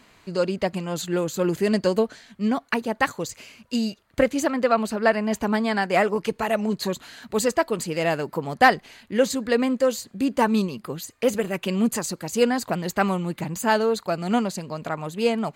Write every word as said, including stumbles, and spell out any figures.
Dorita que nos lo solucione todo, no hay atajos. Y precisamente vamos a hablar en esta mañana de algo que para muchos pues está considerado como tal, los suplementos vitamínicos. Es verdad que en muchas ocasiones, cuando estamos muy cansados, cuando no nos encontramos bien o